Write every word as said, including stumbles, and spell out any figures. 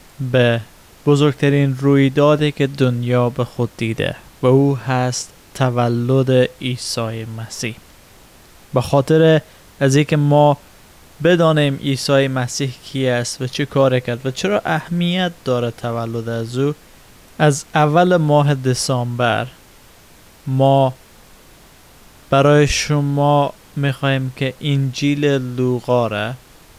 به بزرگترین رویدادی که دنیا به خود دیده و او هست تولد عیسی مسیح. به خاطر از اینکه ما بدانیم عیسی مسیح کی است و چه کار کرد و چرا اهمیت داره تولد از او، از اول ماه دسامبر ما برای شما میخوایم که انجیل لوقا را